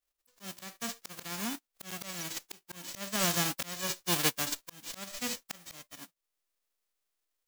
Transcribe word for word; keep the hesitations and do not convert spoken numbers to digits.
contractes programa, convenis i concerts de les empreses públiques, consorcis, etcètera.